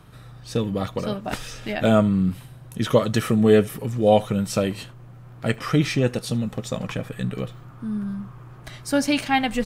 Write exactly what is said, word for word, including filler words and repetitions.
Silverback, whatever. Silverbacks, yeah. Um, he's got a different way of, of walking, and it's like, I appreciate that someone puts that much effort into it. Mm. So is he kind of just